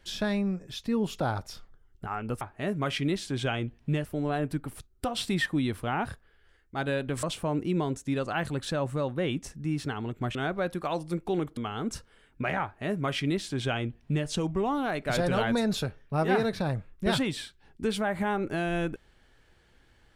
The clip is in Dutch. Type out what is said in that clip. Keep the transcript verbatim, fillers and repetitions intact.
zijn stilstaat? Nou, dat, hè, machinisten zijn net, vonden wij natuurlijk een fantastisch goede vraag. Maar de, de was van iemand die dat eigenlijk zelf wel weet, die is namelijk machinist. Nou hebben wij natuurlijk altijd een conducteur-maand. Maar ja, hè, machinisten zijn net zo belangrijk uiteraard. Zijn ook mensen, laten we ja, eerlijk zijn. Ja. Precies. Dus wij gaan... Uh,